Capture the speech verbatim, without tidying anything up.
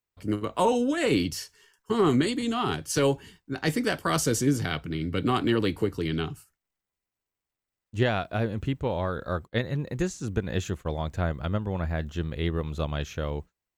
about, oh, wait, huh, maybe not. So I think that process is happening, but not nearly quickly enough. Yeah, I mean, people are, are and, and this has been an issue for a long time. I remember when I had Jim Abrams on my show,